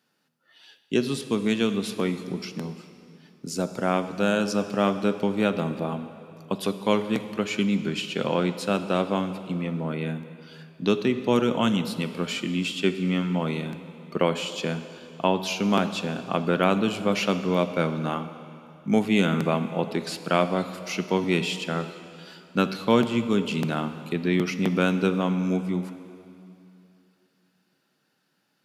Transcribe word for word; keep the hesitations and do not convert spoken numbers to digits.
Jezus powiedział do swoich uczniów: Zaprawdę, zaprawdę powiadam wam, o cokolwiek prosilibyście Ojca, da wam w imię moje. Do tej pory o nic nie prosiliście w imię moje. Proście, a otrzymacie, aby radość wasza była pełna. Mówiłem wam o tych sprawach w przypowieściach. Nadchodzi godzina, kiedy już nie będę wam mówił